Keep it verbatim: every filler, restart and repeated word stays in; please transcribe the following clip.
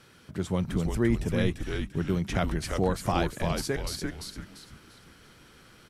Chapters one, two, and three. Today, we're doing chapters four, five, and six.